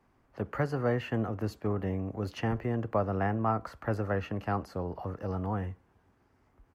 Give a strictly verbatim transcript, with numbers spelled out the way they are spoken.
The preservation of this building was championed by the Landmarks Preservation Council of Illinois.